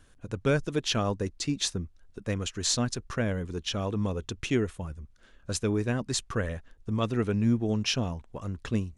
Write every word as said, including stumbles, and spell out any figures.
At the birth of a child they teach them that they must recite a prayer over the child and mother to purify them, as though without this prayer the mother of a newborn child were unclean.